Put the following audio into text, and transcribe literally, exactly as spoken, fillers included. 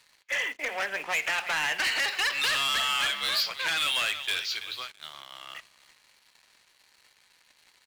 It wasn't quite that bad. No, it was kind of like this. It was like, uh,